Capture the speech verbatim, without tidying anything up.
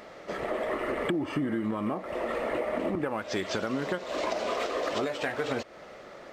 túl sűrűn vannak, de majd szétszedem őket. A lestán köszönöm.